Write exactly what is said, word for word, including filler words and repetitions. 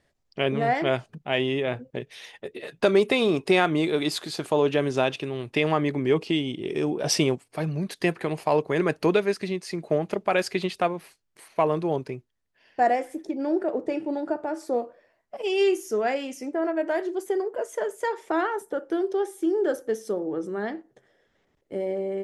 É, não, né? é, aí é, é. É, também tem tem amigo, isso que você falou de amizade que não tem um amigo meu que eu assim, eu, faz muito tempo que eu não falo com ele, mas toda vez que a gente se encontra parece que a gente tava f- falando ontem. Parece que nunca, o tempo nunca passou. É isso, é isso. Então, na verdade, você nunca se, se afasta tanto assim das pessoas, né?